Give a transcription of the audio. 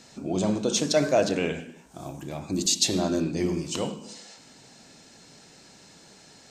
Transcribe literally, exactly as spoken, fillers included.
오 장부터 칠 장까지를 우리가 흔히 지칭하는 내용이죠.